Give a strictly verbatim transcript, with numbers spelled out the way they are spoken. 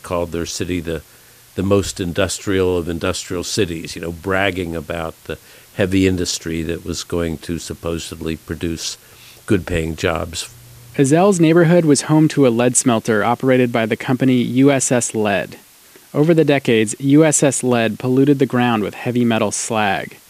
called their city the the most industrial of industrial cities, you know, bragging about the heavy industry that was going to supposedly produce good-paying jobs. Ezel's neighborhood was home to a lead smelter operated by the company U S S Lead. Over the decades, U S S Lead polluted the ground with heavy metal slag.